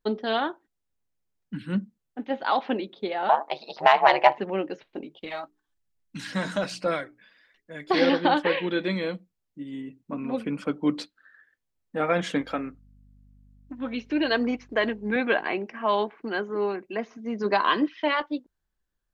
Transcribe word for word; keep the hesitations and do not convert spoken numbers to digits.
runter. Mhm. Und das ist auch von Ikea. Ich, ich merke, meine ganze Wohnung ist von Ikea. Stark. Ja, Ikea hat auf jeden Fall gute Dinge, die man Wo, auf jeden Fall gut ja, reinstellen kann. Wo gehst du denn am liebsten deine Möbel einkaufen? Also lässt du sie sogar anfertigen?